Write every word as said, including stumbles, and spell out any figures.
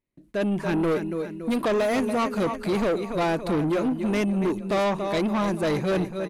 Tân Hà Nội, nhưng có lẽ do hợp khí hậu và thổ nhưỡng nên nụ to, cánh hoa dày hơn.